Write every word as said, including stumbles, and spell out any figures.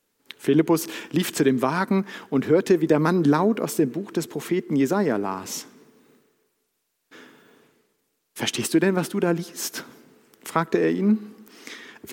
Philippus lief zu dem Wagen und hörte, wie der Mann laut aus dem Buch des Propheten Jesaja las. »Verstehst du denn, was du da liest?« fragte er ihn.